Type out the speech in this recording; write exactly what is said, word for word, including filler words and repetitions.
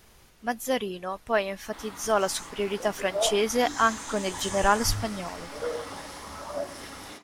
Mazzarino poi enfatizzò la superiorità francese anche con il generale spagnolo.